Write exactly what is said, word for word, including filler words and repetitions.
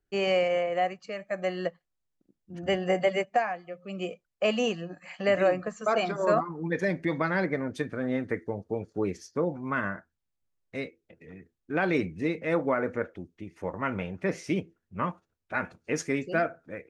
e la ricerca del, del, del dettaglio, quindi è lì l'errore in questo Faccio senso. Un esempio banale che non c'entra niente con, con questo, ma è, eh, la legge è uguale per tutti, formalmente sì, no? Tanto è scritta, sì. eh,